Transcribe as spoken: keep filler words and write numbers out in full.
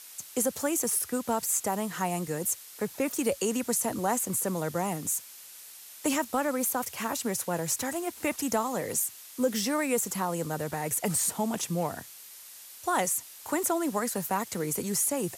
is a place to scoop up stunning high-end goods for fifty to eighty percent less than similar brands. They have buttery soft cashmere sweaters starting at fifty dollars, luxurious Italian leather bags, and so much more. Plus, Quince only works with factories that use safe,